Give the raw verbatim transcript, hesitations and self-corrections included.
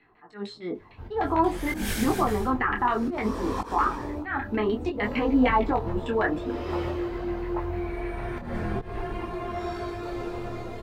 就是一个公司如果能够达到愿景的话，那每一季的 K P I 就不是问题。